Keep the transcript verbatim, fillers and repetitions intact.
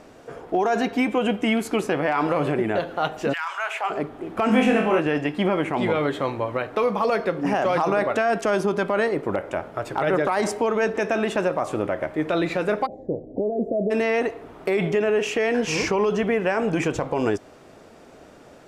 ওরা যে কি প্রযুক্তি ইউজ করছে ভাই আমরাও জানি না। আচ্ছা আমরা কনফিউশনে পড়ে যাই যে কিভাবে সম্ভব কিভাবে সম্ভব রাইট। তবে ভালো একটা চয়েস ভালো একটা চয়েস হতে পারে এই প্রোডাক্টটা। আচ্ছা প্রাইস পড়বে তেতাল্লিশ হাজার পাঁচশো টাকা। তেতাল্লিশ হাজার পাঁচশো কোরাই সেভেন এর এইট জেনারেশন ষোলো জিবি র্যাম দুইশো ছাপ্পান্ন